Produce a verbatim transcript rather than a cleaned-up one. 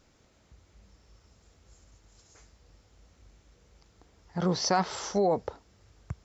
русофоб